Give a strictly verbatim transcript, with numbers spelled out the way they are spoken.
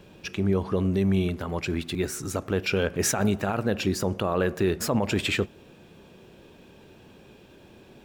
ochronnymi. Tam oczywiście jest zaplecze sanitarne, czyli są toalety, są oczywiście środki